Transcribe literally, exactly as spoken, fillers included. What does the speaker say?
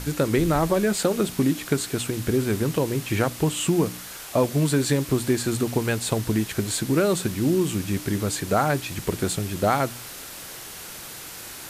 e também na avaliação das políticas que a sua empresa eventualmente já possua. Alguns exemplos desses documentos são política de segurança, de uso, de privacidade, de proteção de dados.